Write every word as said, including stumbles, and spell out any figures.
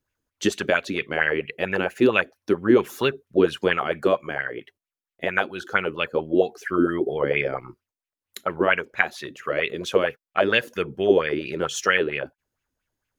just about to get married. And then I feel like the real flip was when I got married. And that was kind of like a walkthrough or a um, a rite of passage, right? And so I, I left the boy in Australia